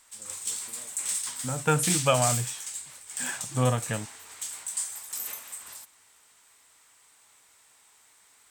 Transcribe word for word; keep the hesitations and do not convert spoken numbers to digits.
لا تنسيق بقى معلش. دورك يلا.